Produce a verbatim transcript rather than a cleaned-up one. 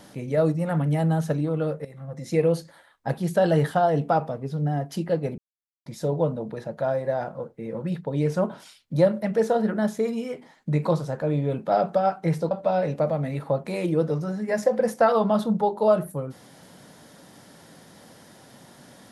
que ya hoy día en la mañana ha salido lo- en los noticieros. Aquí está la hijada del Papa, que es una chica que bautizó cuando pues acá era o- eh, obispo y eso. Ya han empezado a hacer una serie de cosas. Acá vivió el Papa, esto Papa, el Papa me dijo aquello, otro. Entonces ya se ha prestado más un poco al folclore